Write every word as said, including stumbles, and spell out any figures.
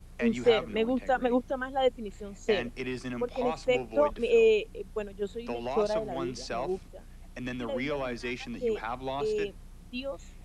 and you have no me gusta, integrity. Me gusta más la definición cero. And it is an impossible void to fill. Eh, bueno, yo soy the loss of oneself, and then the realization that you have lost it,